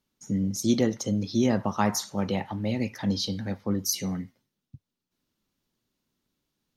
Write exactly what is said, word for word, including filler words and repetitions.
Die Chinesen siedelten hier bereits vor der Amerikanischen Revolution.